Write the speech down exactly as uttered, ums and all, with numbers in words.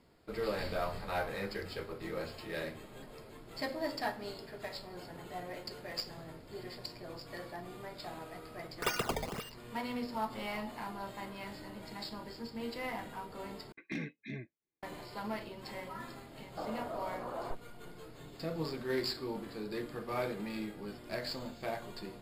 Landau, and I have an internship with the U S G A. Temple has taught me professionalism and better interpersonal and leadership skills that have done me my job at the Frontier. My name is Hua Fan. I'm a finance and international business major, and I'm going to a summer intern in Singapore. Temple's a great school because they provided me with excellent faculty